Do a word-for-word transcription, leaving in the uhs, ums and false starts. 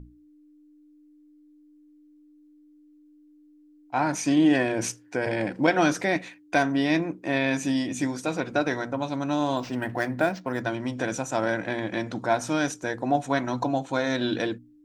Ah, sí, este, bueno, es que también, eh, si, si gustas, ahorita te cuento más o menos, si me cuentas, porque también me interesa saber, eh, en tu caso, este, cómo fue, ¿no? ¿Cómo fue el, el